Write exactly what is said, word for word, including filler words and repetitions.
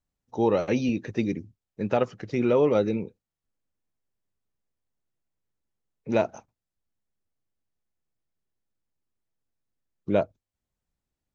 كوره اي كاتيجوري. انت عارف الكاتيجوري الاول بعدين. لا. لا.